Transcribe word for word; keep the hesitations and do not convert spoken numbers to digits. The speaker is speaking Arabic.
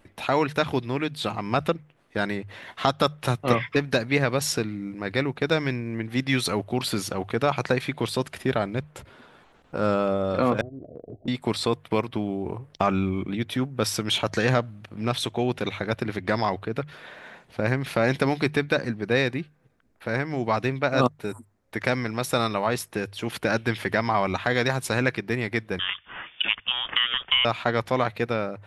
تحاول تاخد نوليدج عامة يعني، حتى ت- ت- اه. تبدأ بيها بس المجال وكده، من من فيديوز او كورسز او كده، هتلاقي في كورسات كتير على النت. آه اه. فاهم. في كورسات برضو على اليوتيوب، بس مش هتلاقيها بنفس قوة الحاجات اللي في الجامعة وكده. فاهم. فانت ممكن تبدأ البداية دي، فاهم، وبعدين بقى اه. ت- تكمل مثلا لو عايز ت- تشوف تقدم في جامعة ولا حاجة، دي هتسهلك الدنيا جدا. ده حاجة طالع كده